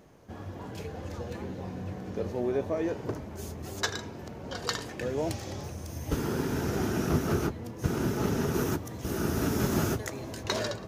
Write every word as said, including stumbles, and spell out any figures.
Careful with the fire. There you go.